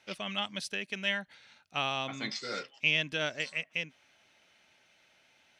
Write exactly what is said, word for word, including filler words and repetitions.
if I'm not mistaken. There, um, I think so. And uh, and